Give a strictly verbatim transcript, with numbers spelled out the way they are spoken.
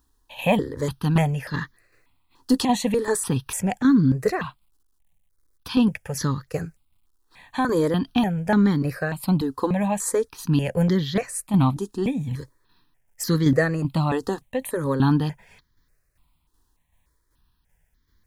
Helvete människa, du kanske vill ha sex med andra. Tänk på saken. Han är den enda människa som du kommer att ha sex med under resten av ditt liv. Såvida han inte har ett öppet förhållande.